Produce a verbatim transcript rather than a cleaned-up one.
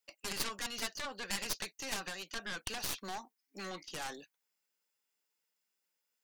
et les organisateurs devaient respecter un véritable classement mondial.